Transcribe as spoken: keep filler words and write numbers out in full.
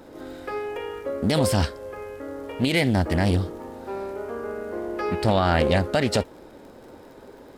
でもさ、未練なんてないよ。とは、やっぱりちょっと、